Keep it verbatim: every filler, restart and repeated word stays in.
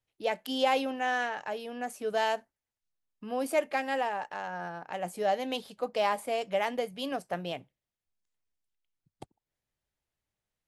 Y aquí hay una, hay una ciudad muy cercana a la, a, a la Ciudad de México que hace grandes vinos también.